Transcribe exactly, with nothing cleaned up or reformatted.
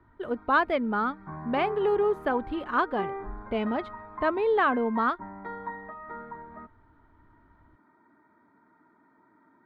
ઉત્પાદનમાં બેંગલુરુ સૌથી આગળ તેમજ તમિલનાડુમાં